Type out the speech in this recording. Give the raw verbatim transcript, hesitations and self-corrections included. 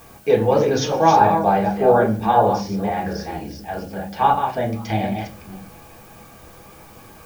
It was described by Foreign Policy magazine as the top think tank